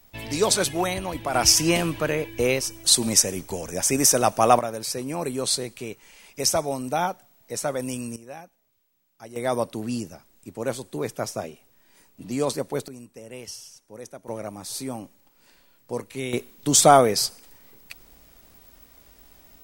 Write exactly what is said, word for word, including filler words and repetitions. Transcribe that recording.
Dios es bueno y para siempre es su misericordia. Así dice la palabra del Señor, y yo sé que esa bondad, esa benignidad ha llegado a tu vida y por eso tú estás ahí. Dios te ha puesto interés por esta programación, porque tú sabes